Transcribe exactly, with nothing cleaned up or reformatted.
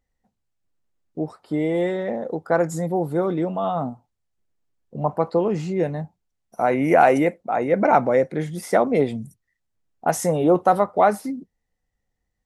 porque o cara desenvolveu ali uma, uma patologia, né? Aí, aí, é, aí é brabo, aí é prejudicial mesmo. Assim, eu tava quase